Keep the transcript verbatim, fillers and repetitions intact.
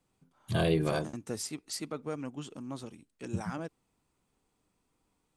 ايوه، ايوه. فانت سيب سيبك بقى من الجزء النظري اللي عمل